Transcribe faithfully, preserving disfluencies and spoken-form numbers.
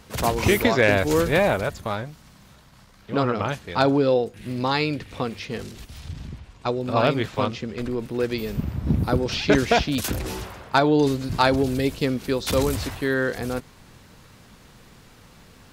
probably kick his ass. For. Yeah, that's fine. You no, no, no. I will mind punch him. I will oh, mind punch fun. him into oblivion. I will shear sheep. I will I will make him feel so insecure and un